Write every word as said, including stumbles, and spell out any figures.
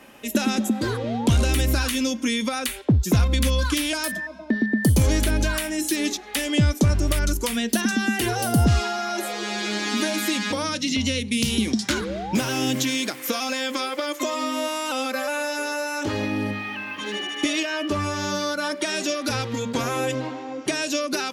Status, manda mensagem no privado, WhatsApp bloqueado. O Instagram insiste, em minhas fotos vários comentários. Vê se pode, D J Binho. Na antiga só levava fora, e agora quer jogar pro pai.